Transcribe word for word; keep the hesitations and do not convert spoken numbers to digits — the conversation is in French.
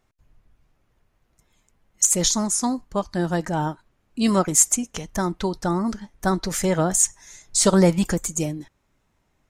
Ses chansons portent un regard humoristique, tantôt tendre, tantôt féroce, sur la vie quotidienne.